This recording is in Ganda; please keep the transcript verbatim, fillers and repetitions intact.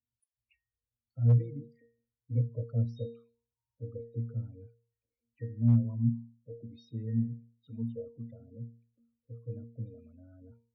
abiri n'ettaka ssatu ogatte kaaya kyonna awamu okubiseemu kimu kyakutaano ofuna kkumi na munaana.